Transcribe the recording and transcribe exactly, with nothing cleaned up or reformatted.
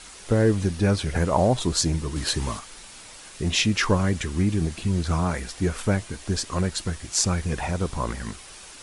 Fairy of the Desert had also seen Bellissima, and she tried to read in the king's eyes the effect that this unexpected sight had had upon him.